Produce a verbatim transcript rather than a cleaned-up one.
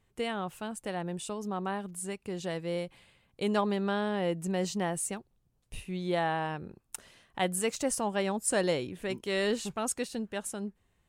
J'étais enfant, c'était la même chose. Ma mère disait que j'avais énormément euh, d'imagination. Puis, euh, elle disait que j'étais son rayon de soleil. Fait que je pense que je suis une personne